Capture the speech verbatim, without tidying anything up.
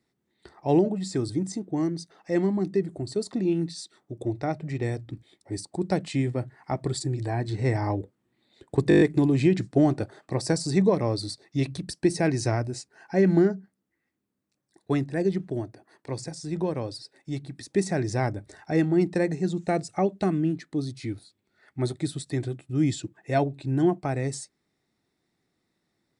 Ao longo de seus vinte e cinco anos, a Eman manteve com seus clientes o contato direto, a escuta ativa, a proximidade real. Com tecnologia de ponta, processos rigorosos e equipes especializadas, a Eman, com entrega de ponta, processos rigorosos e equipe especializada, a Eman entrega resultados altamente positivos. Mas o que sustenta tudo isso é algo que não aparece